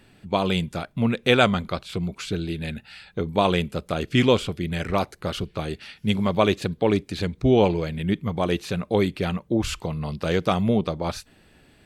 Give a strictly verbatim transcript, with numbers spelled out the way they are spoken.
valinta, mun elämänkatsomuksellinen valinta tai filosofinen ratkaisu, tai niin kuin mä valitsen poliittisen puolueen, niin nyt mä valitsen oikean uskonnon tai jotain muuta vastaan.